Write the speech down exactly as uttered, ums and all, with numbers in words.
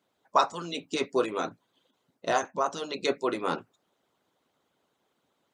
পাথর নিক্ষেপ পরিমাণ এক পাথর নিক্ষেপ পরিমাণ